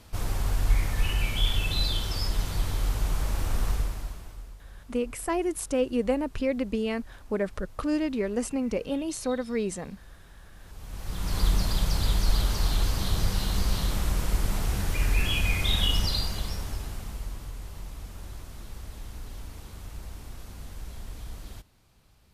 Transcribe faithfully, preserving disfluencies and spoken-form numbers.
The excited state you then appeared to be in would have precluded your listening to any sort of reason.